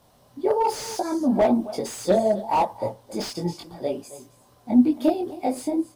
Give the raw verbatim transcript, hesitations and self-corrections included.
Your son went to serve at a distant place, and became a